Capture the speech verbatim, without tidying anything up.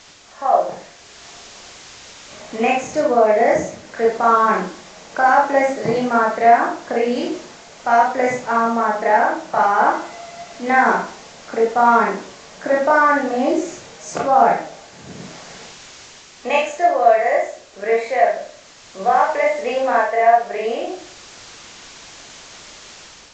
House. Next word is Kripan. Ka plus Ri matra, Kri. Pa plus A matra, Pa. Na. Kripan. Kripan means sword. Next word is Vrishab. Va plus Ri matra, Vri.